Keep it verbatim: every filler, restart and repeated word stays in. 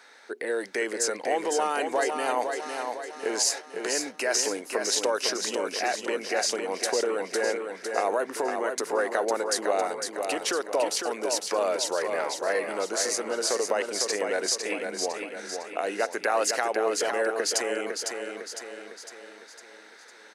Eric Davidson. Eric on, Davidson. The line on the line right now, right now is Ben Goessling from the Star Tribune, at Ben Goessling on Twitter. And Ben, uh, right before we went to break, I wanted to uh, get your thoughts on this buzz right now, right? You know, this is a Minnesota Vikings team that is eight and one. Uh, you got the Dallas Cowboys, America's team.